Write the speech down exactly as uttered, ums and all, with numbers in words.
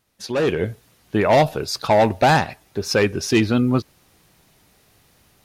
Minutes later, the office called back to say the season was over.